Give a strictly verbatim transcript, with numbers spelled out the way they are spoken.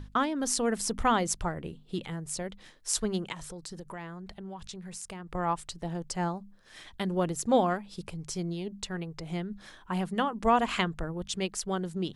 "I am a sort of surprise party," he answered, swinging Ethel to the ground and watching her scamper off to the hotel. "And what is more," he continued, turning to him, "I have not brought a hamper, which makes one of me.